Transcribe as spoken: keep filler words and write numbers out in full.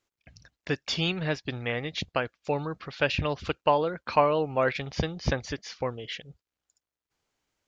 The team has been managed by former professional footballer Karl Marginson since its formation.